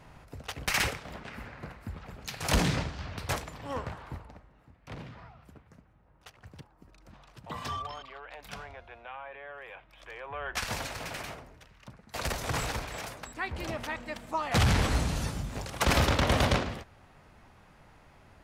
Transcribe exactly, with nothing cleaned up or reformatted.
Taking effective fire!